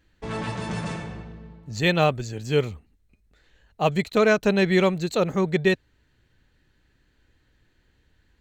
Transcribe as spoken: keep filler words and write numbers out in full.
ዜና ብዝርዝር ኣብ ቪክቶሪያ ተነቢሮም ዝጸንሑ ግዴታ